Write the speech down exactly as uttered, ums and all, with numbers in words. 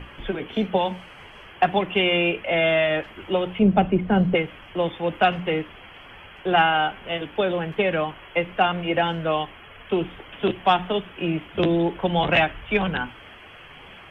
su equipo, porque eh, los simpatizantes, los votantes, la, el pueblo entero está mirando sus, sus pasos y su cómo reacciona.